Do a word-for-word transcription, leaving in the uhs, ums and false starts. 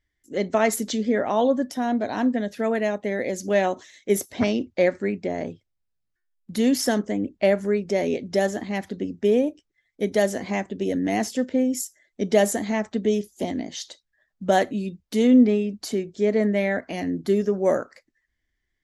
advice that you hear all of the time, but I'm going to throw it out there as well, is paint every day. Do something every day. It doesn't have to be big. It doesn't have to be a masterpiece. It doesn't have to be finished, but you do need to get in there and do the work.